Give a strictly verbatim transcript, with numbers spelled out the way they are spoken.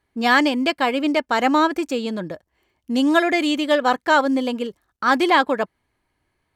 ഞാൻ എൻറെ കഴിവിൻറെ പരമാവധി ചെയ്യുന്നുണ്ട്. നിങ്ങളുടെ രീതികൾ വർക്ക് ആവുന്നില്ലെങ്കിൽ അതിലാ കുഴപ്പം.